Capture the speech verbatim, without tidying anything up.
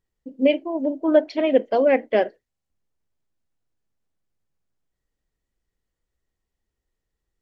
मेरे को बिल्कुल अच्छा नहीं लगता वो एक्टर।